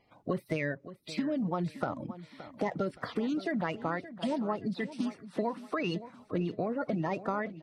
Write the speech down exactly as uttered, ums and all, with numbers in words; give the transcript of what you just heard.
with their two-in-one foam that both cleans your night guard and whitens your teeth for free when you order a night guard